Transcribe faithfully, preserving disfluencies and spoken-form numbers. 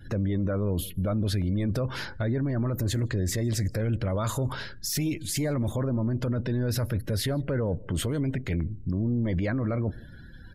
también dado, dando seguimiento. Ayer me llamó la atención lo que decía ahí el secretario del Trabajo. Sí, sí, a lo mejor de momento no ha tenido esa afectación, pero pues obviamente que en un mediano, largo